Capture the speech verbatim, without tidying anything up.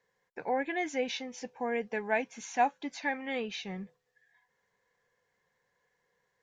The organization supported the right to self-determination.